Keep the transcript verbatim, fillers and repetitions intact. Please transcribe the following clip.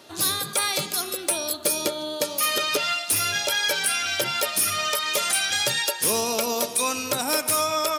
ও কন্যা গো